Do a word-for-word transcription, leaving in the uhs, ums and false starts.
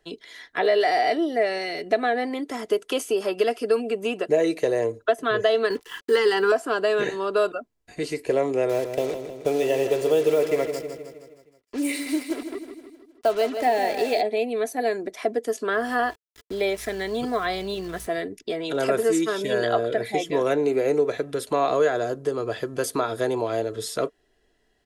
على الاقل ده معناه ان انت هتتكسي، هيجيلك هدوم جديده. ده اي كلام. بسمع دايما. لا لا انا بسمع دايما الموضوع ده. مفيش الكلام ده. لا كان كان- يعني كان زماني دلوقتي مكسب. طب انت ايه اغاني مثلا بتحب تسمعها لفنانين معينين مثلا؟ يعني انا بتحب تسمع مفيش مين آه، اكتر مفيش حاجة؟ مغني بعينه بحب اسمعه قوي على قد ما بحب اسمع اغاني معينه، بس أك-